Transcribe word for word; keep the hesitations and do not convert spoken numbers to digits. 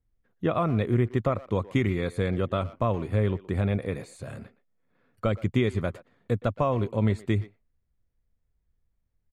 Ja Anne yritti tarttua kirjeeseen, jota Pauli heilutti hänen edessään. Kaikki tiesivät, että Pauli omisti